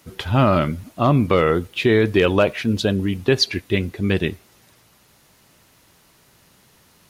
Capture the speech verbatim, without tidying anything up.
term, Umberg chaired the Elections and Redistricting Committee.